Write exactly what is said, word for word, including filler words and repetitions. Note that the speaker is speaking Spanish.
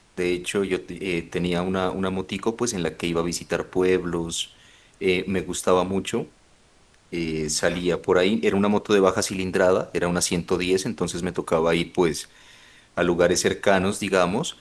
De hecho, yo te- eh, tenía una, una motico pues en la que iba a visitar pueblos, eh, me gustaba mucho, eh, salía por ahí, era una moto de baja cilindrada, era una ciento diez, entonces me tocaba ir pues a lugares cercanos, digamos,